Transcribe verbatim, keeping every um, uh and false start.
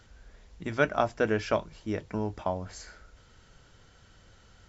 Even after the shock he had no pulse.